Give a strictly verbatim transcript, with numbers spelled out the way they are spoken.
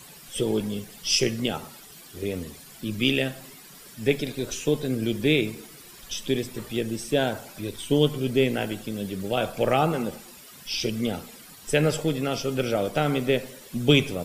сьогодні щодня гине. І біля декількох сотень людей, чотириста п'ятдесят - п'ятсот людей навіть іноді буває, поранених щодня. Це на сході нашої держави. Там іде битва.